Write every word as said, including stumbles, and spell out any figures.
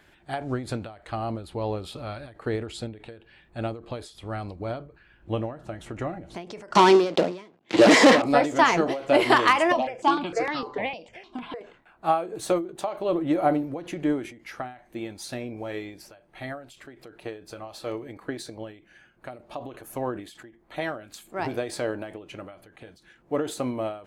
at Reason dot com as well as uh, at Creator Syndicate and other places around the web. Lenore, thanks for joining us. Thank you for calling me a doyen. Yes, I'm not even time. sure what that means. I don't know, but it sounds very great. Uh, so talk a little, you, I mean, what you do is you track the insane ways that parents treat their kids, and also increasingly kind of public authorities treat parents right. who they say are negligent about their kids. What are some uh,